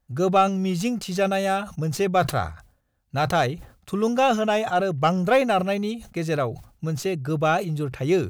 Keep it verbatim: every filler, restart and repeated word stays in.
गोबां मिजिं थिजानाया मोनसे बाथ्रा, नाथाय थुलुंगा होनाय आरो बांद्राय नारनायनि गेजेराव मोनसे गोबा इन्जुर थायो।